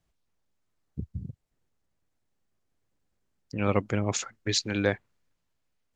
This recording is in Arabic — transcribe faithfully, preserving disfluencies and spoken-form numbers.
يا ربنا يوفقك بإذن الله.